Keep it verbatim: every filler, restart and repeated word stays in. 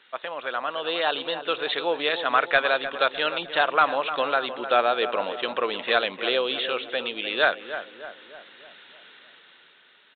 Hacemos de la mano de Alimentos de Segovia, esa marca de la Diputación, y charlamos con la diputada de Promoción Provincial, Empleo y Sostenibilidad.